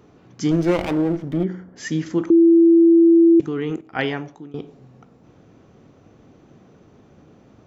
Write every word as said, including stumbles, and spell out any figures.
ginger onions beef, seafood goreng, ayam kunyit.